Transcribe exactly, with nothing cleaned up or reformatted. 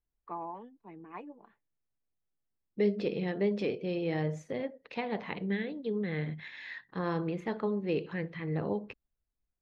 có thoải mái không ạ? Bên chị hả? Bên chị thì ờ, sếp khá là thoải mái, nhưng mà ờ, miễn sao công việc hoàn thành là ok.